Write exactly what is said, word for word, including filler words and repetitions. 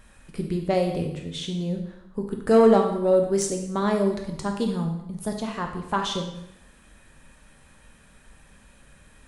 It could be very dangerous, she knew. Who could go along the road whistling My Old Kentucky Home in such a happy fashion?